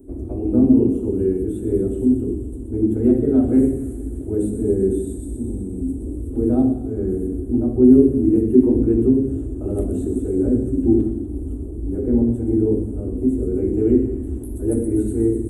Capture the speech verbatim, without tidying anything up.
Abundando sobre ese asunto, me gustaría que la red pues, eh, fuera eh, un apoyo directo y concreto para la presencialidad del futuro. Ya que hemos tenido la noticia de la I T V, haya que irse